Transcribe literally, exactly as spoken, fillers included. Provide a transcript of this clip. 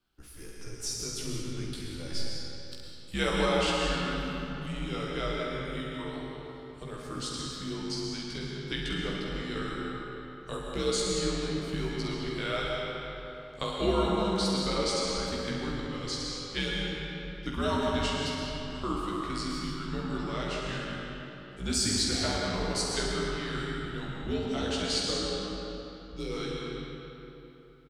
That's that's really the big key to Dice. Yeah, last year we uh, got in in April on our first two fields. They t- they turned out to be our our best yielding fields that we had, uh, or amongst the best. I think they were the best. And the ground conditions were perfect because if you remember last year, and this seems to happen almost every year, you know, we'll actually start the